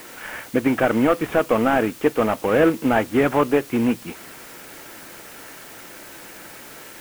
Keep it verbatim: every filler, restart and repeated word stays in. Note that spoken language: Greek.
Με την Καρμιώτισσα, τον Άρη και τον Αποέλ να γεύονται τη νίκη.